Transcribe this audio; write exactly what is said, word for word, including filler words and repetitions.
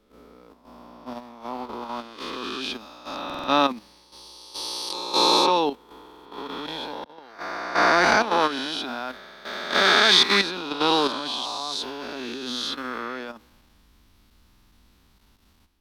Um. So. I don't use that. I squeeze into the middle as much as possible in this area.